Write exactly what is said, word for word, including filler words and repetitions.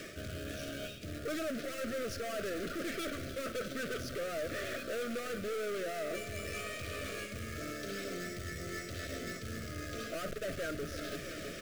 Look at them flying through the sky, dude. Look at them flying through the sky. They have no idea where we are. Oh, I think I found this.